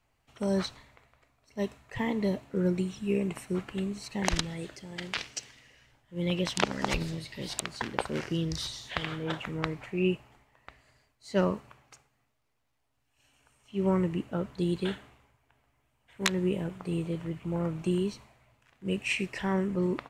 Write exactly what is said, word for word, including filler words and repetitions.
because it's like kind of early here in the Philippines. It's kind of nighttime. I mean, I guess morning, as you guys can see, the Philippines and January three. So, if you want to be updated, if you want to be updated with more of these, make sure you comment below,